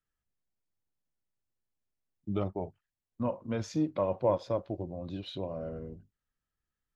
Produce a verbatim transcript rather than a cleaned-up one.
D'accord. Non, merci par rapport à ça pour rebondir sur euh,